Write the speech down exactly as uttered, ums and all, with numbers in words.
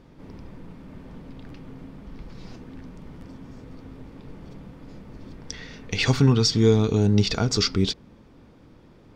Ich hoffe nur, dass wir äh, nicht allzu spät